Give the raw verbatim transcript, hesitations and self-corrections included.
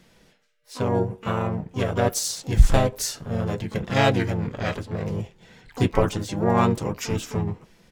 So um, yeah, that's the effect uh, that you can add. You can add as many clipboards as you want, or choose from